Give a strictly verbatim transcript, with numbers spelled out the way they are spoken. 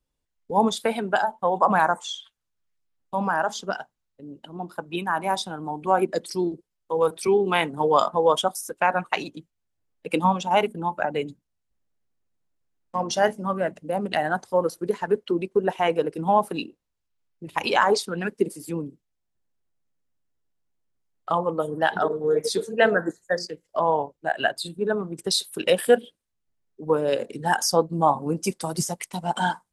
وهو مش فاهم بقى، هو بقى ما يعرفش، هو ما يعرفش بقى ان هم مخبيين عليه عشان الموضوع يبقى ترو. هو ترو مان، هو هو شخص فعلا حقيقي، لكن هو مش عارف ان هو في اعلان. هو مش عارف ان هو بيع- بيعمل اعلانات خالص، ودي حبيبته ودي كل حاجه، لكن هو في ال- في الحقيقه عايش في برنامج تلفزيوني. اه والله، لا، او تشوفيه لما بيكتشف، اه لا لا، تشوفيه لما بيكتشف في الاخر، ولا صدمه وانتي بتقعدي ساكته بقى.